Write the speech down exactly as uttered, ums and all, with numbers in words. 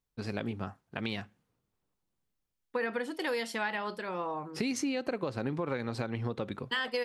Entonces la misma, la mía. Bueno, pero yo te lo voy a llevar a otro. Sí, sí, otra cosa, no importa que no sea el mismo tópico. Nada que